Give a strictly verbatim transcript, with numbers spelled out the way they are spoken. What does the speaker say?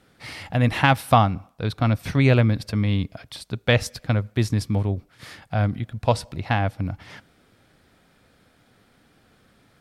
And then have fun. Those kind of three elements to me are just the best kind of business model um, you could possibly have. And